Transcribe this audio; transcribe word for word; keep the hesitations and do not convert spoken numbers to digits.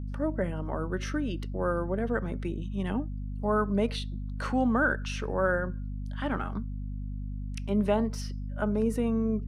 program or retreat or whatever it might be, you know, or make sh- cool merch, or I don't know, invent amazing